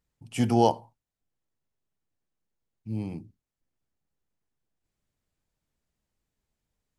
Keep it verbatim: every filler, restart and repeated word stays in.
居多。嗯，